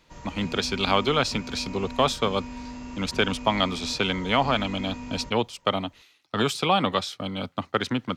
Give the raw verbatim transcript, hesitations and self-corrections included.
noh, intressid lähevad üles, intressitulud kasvavad, investeerimispanganduses selline jahenemine, hästi ootuspärane, aga just see laenu kasv on ju, et noh, päris mitmed